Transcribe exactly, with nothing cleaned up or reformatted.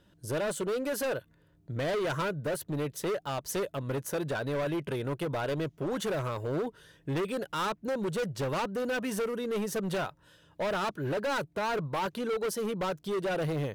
जरा सुनेंगे सर, मैं यहाँ दस मिनट से आपसे अमृतसर जाने वाली ट्रेनों के बारे में पूछ रहा हूँ, लेकिन आपने मुझे जवाब देना भी जरूरी नहीं समझा और आप लगातार बाकी लोगों से ही बात किए जा रहे हैं।